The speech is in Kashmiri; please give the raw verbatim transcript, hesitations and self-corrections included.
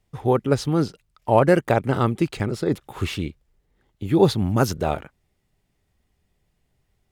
ہوٹلس منٛز آرڈر کرنہٕ آمتِہ کھینہٕ سۭتۍ خوشی ۔ یِہ اوٚس مزٕدار ۔